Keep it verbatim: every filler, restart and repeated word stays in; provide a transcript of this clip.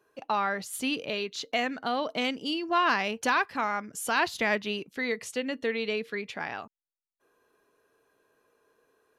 R C H M O N E Y dot com slash strategy for your extended thirty day free trial.